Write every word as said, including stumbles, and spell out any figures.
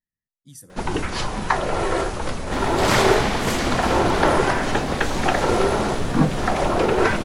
Isso é bem.